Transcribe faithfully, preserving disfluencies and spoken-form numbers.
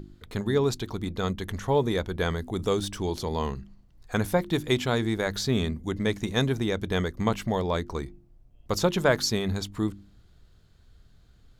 can realistically be done to control the epidemic with those tools alone. An effective H I V vaccine would make the end of the epidemic much more likely, but such a vaccine has proved